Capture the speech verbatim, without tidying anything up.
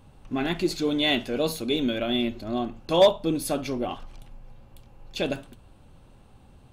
Ma neanche scrivo niente, però sto game è veramente, no? Top non sa giocare. Cioè da...